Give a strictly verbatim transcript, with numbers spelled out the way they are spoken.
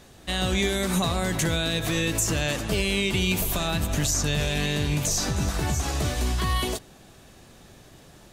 Now your hard drive, it's at eighty-five percent.